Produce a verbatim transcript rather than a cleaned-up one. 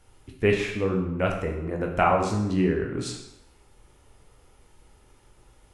Fish learn nothing in a thousand years.